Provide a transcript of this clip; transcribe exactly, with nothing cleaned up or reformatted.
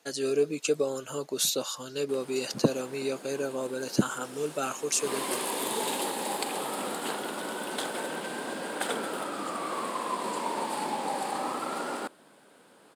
تجاربی که با آنها گستاخانه، با بی‌احترامی یا غیرقابل تحمل برخورد شده بود.